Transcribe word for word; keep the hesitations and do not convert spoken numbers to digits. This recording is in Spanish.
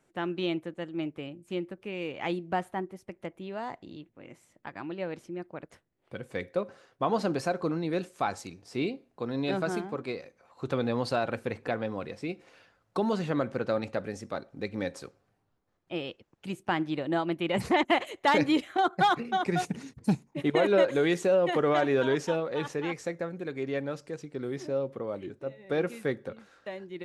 También, totalmente. Siento que hay bastante expectativa y pues hagámosle a ver si me acuerdo. Perfecto. Vamos a empezar con un nivel fácil, ¿sí? Con un nivel fácil Ajá. porque justamente vamos a refrescar memoria, ¿sí? ¿Cómo se llama el protagonista principal de Kimetsu? Eh, Chris Pangiro, no, mentiras. Tanjiro. Chris- Igual lo, lo hubiese dado por válido, lo hubiese dado, él sería exactamente lo que diría Noske, así que lo hubiese dado por válido. Está Eh, Chris, perfecto. Chris Tanjiro.